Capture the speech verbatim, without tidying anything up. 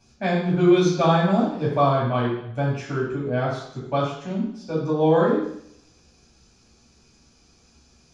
And who is Dinah, if I might venture to ask the question? Said the Lord.